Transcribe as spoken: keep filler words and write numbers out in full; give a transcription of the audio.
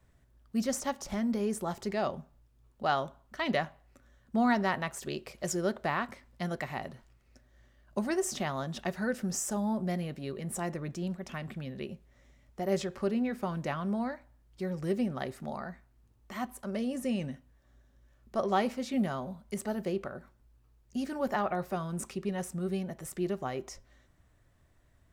We just have ten days left to go. Well, kinda. More on that next week as we look back and look ahead. Over this challenge, I've heard from so many of you inside the Redeem Her Time community that as you're putting your phone down more, you're living life more. That's amazing. But life, as you know, is but a vapor. Even without our phones keeping us moving at the speed of light,